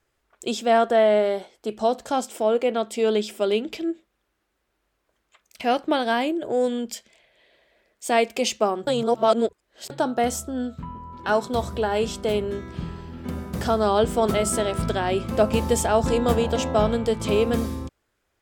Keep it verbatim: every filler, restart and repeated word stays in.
Ich werde die Podcast-Folge natürlich verlinken. Hört mal rein und seid gespannt. Am besten auch noch gleich den Kanal von S R F drei. Da gibt es auch immer wieder spannende Themen.